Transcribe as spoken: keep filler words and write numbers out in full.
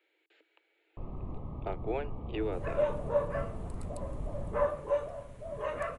Огонь и вода.